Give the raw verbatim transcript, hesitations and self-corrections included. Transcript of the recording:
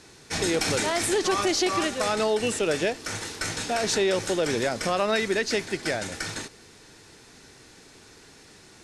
şey yapılabilir. Ben size çok teşekkür ediyorum. Tane olduğu sürece her şey yapılabilir. Yani taranayı bile çektik yani.